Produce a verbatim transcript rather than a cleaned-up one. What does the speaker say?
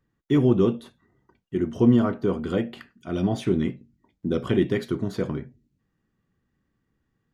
Hérodote est le premier acteur grec à la mentionner, d'après les textes conservés.